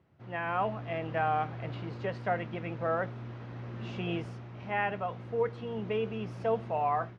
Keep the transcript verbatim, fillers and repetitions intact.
now, and uh, and she's just started giving birth. She's had about fourteen babies so far.